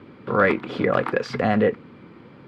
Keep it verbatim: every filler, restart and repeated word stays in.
right here like this, and it